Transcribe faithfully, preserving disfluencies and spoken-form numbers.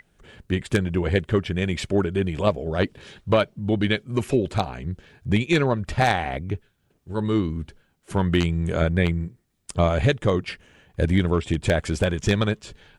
be extended to a head coach in any sport at any level, right? But will be the full time. The interim tag removed from being uh, named uh, head coach at the University of Texas, that it's imminent.